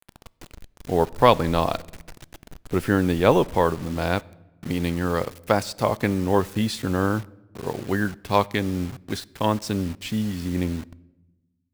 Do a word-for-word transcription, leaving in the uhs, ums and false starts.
Or probably not. But if you're in the yellow part of the map, meaning you're a fast-talking Northeasterner or a weird-talking Wisconsin cheese-eating